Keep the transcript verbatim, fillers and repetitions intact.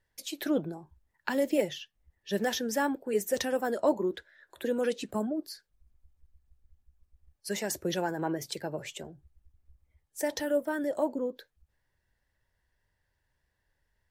Jest ci trudno, ale wiesz, że w naszym zamku jest zaczarowany ogród, który może ci pomóc? Zosia spojrzała na mamę z ciekawością. Zaczarowany ogród?